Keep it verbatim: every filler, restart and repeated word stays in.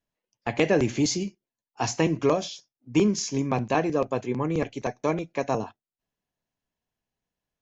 Aquest edifici està inclòs dins l'Inventari del Patrimoni Arquitectònic Català.